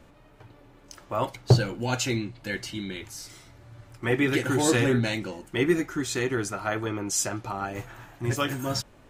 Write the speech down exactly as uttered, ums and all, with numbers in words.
Well, so watching their teammates maybe the get Crusader horribly mangled. Maybe the Crusader is the Highwayman's senpai, and he's like, must